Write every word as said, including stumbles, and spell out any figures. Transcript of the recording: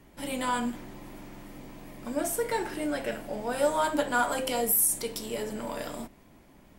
putting on, almost like I'm putting like an oil on, but not like as sticky as an oil.